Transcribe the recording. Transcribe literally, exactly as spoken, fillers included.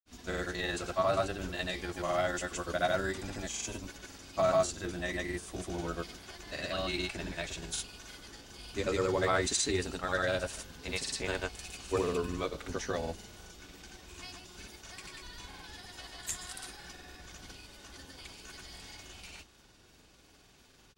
There is a positive and negative wires for battery connection, positive and negative for L E D connections. The other way you see is an R F antenna for the remote control.